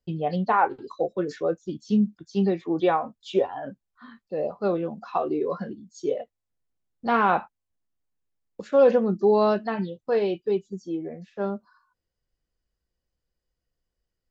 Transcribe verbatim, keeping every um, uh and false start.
年龄大了以后，或者说自己经不经得住这样卷，对，会有这种考虑，我很理解。那我说了这么多，那你会对自己人生